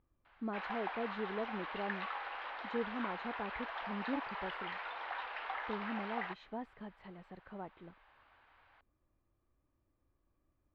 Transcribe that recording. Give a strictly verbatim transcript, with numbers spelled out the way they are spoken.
माझ्या एका जिवलग मित्राने जेव्हा माझ्या पाठीत खंजीर खुपसला तेव्हा मला विश्वासघात झाल्यासारखं वाटलं.